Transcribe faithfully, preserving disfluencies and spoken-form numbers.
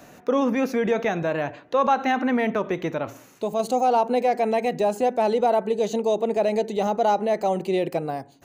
Proof भी उस video के अंदर है। तो अब आते हैं अपने मेन टॉपिक की तरफ। तो फर्स्ट ऑफ ऑल आपने क्या करना है कि जैसे आप पहली बार एप्लीकेशन को ओपन करेंगे तो यहाँ पर आपने अकाउंट क्रिएट करना है।